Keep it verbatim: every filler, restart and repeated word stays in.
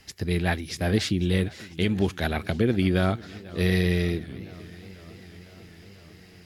La lista de Schindler, En busca del arca perdida, eh,